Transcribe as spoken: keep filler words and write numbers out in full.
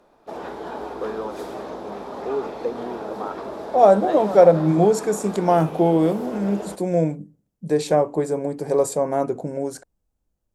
Ah, não, cara, música assim que marcou, eu não, não costumo deixar coisa muito relacionada com música.